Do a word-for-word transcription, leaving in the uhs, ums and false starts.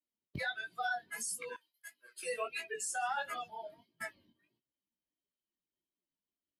Ya me faltas tú, no quiero ni pensarlo, amor.